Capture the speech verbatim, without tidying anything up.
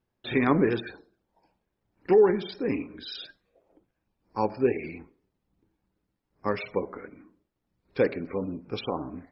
him is glorious things of thee are spoken. Taken from the song.